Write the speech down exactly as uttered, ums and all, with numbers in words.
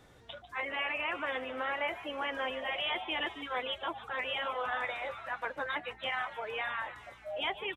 Albergues para animales, sí, bueno, ayudaría así a los animalitos, haría hogares, a personas que quieran apoyar. Y así